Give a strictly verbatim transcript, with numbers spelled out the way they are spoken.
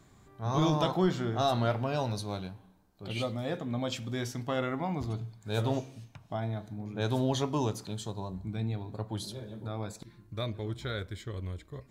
Был такой же. А, мы эр эм эл назвали. Когда на этом, на матче би ди эс Empire эр эм эл назвали? Да я думал... Понятно, уже. Да я думал, уже был этот скриншот, ладно. Да не был. Пропустим. Давай. Дан получает еще одно очко.